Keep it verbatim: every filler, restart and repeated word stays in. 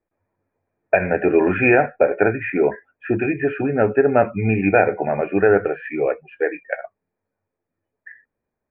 En meteorologia, per tradició, s'utilitza sovint el terme mil·libar com a mesura de pressió atmosfèrica.